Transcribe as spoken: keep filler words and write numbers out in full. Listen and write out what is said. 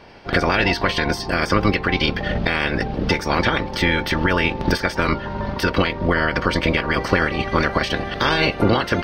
Because a lot of these questions, uh, some of them get pretty deep, and it takes a long time to, to really discuss them to the point where the person can get real clarity on their question. I want to